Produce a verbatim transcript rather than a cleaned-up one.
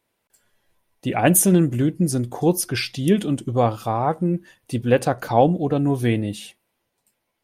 Die einzelnen Blüten sind kurz gestielt und überragen die Blätter kaum oder nur wenig.